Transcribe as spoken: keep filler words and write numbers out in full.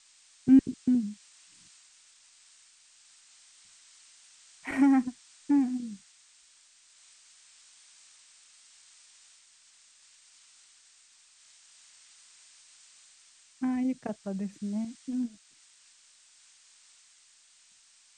うんうん。うんうん。ああ、良かったですね。うん。